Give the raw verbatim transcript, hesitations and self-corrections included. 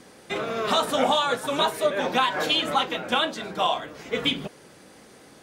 Hustle hard, so my circle got keys like a dungeon guard. If he